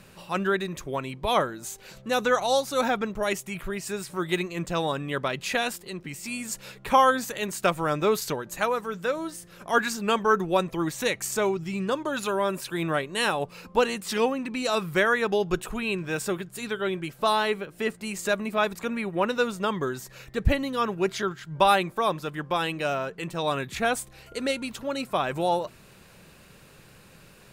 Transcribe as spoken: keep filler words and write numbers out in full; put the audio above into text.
one hundred twenty bars. Now, there also have been price decreases for getting intel on nearby chests, N P Cs, cars, and stuff around those sorts. However, those are just numbered one through six, so the numbers are on screen right now, but it's going to be a variable between this, so it's either going to be five, fifty, seventy-five, it's going to be one of those numbers, depending on which you're buying from. So if you're buying uh, intel on a chest, it may be twenty-five, while